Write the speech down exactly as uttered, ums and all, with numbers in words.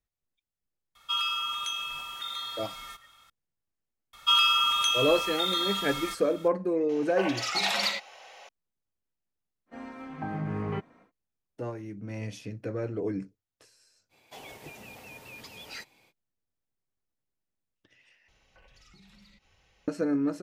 صح. خلاص يا عم ماشي، هديك سؤال برضو زيه. طيب ماشي، انت بقى اللي قلت. مثلا مثلا